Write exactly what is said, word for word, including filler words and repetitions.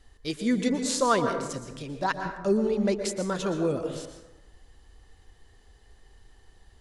If you didn't sign it, said the king, that only makes the matter worse.